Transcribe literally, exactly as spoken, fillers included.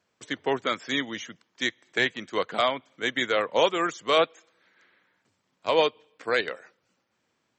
most important thing we should t- take into account. Maybe there are others, but how about prayer?